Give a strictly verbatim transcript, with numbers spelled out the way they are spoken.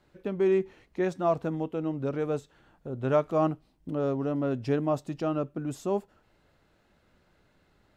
Սեպտեմբերի կեսն արդեն մոտենում դեռևս դրական ուրեմն ջերմաստիճանը պլյուսով